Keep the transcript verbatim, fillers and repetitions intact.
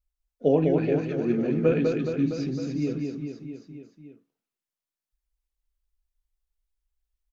All you have to remember is to be sincere.